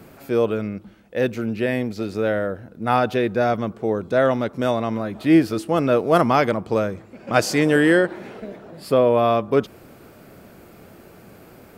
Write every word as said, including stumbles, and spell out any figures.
Field and Edgerrin James is there, Najee Davenport, Daryl McMillan. I'm like, Jesus, when, the, when am I going to play? My senior year? So, uh, but.